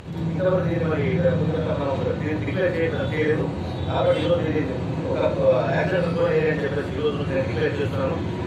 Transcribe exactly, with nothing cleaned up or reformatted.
ఇంతవరకు దీన్ని మరి మనం డిక్లేర్ చేయలేదు కాబట్టి ఈరోజు ఒక యాక్సిడెంట్ ఏరియా అని చెప్పేసి ఈరోజు నేను డిక్లేర్ చేస్తున్నాను.